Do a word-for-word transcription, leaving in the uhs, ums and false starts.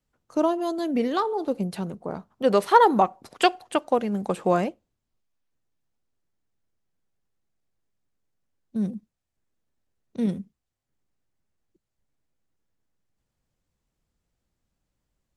그러면은 밀라노도 괜찮을 거야. 근데 너 사람 막 북적북적거리는 거 좋아해? 응, 응.